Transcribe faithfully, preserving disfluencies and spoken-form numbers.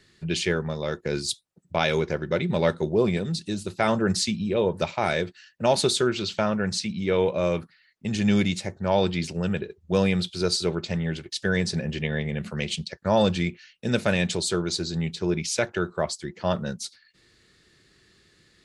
To share Malarka's bio with everybody, Malarka Williams is the founder and C E O of The Hive and also serves as founder and C E O of Ingenuity Technologies Limited. Williams possesses over ten years of experience in engineering and information technology in the financial services and utility sector across three continents.